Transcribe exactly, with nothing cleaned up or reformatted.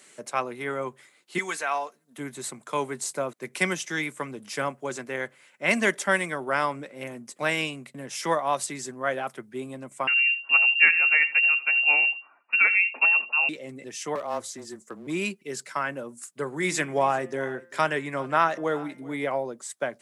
Tyler Herro. He was out due to some COVID stuff. The chemistry from the jump wasn't there. And they're turning around and playing in a short offseason right after being in the final. And the short offseason for me is kind of the reason why they're kind of, you know, not where we, we all expect.